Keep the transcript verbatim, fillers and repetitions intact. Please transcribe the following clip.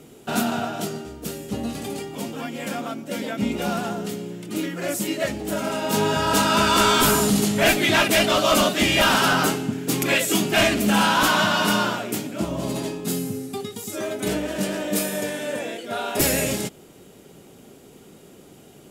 Compañera, amante y amiga, mi presidenta. El pilar que todos los días me sustenta y no se me cae.